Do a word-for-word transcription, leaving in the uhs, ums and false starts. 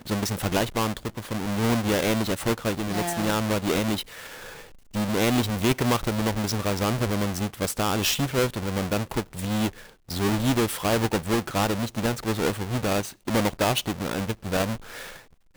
so ein bisschen vergleichbaren Truppe von Union, die ja ähnlich erfolgreich in den ja, letzten ja. Jahren war, die ähnlich die einen ähnlichen Weg gemacht hat, nur noch ein bisschen rasanter, wenn man sieht, was da alles schief läuft und wenn man dann guckt, wie solide Freiburg, obwohl gerade nicht die ganz große Euphorie da ist, immer noch dasteht in allen Wettbewerben.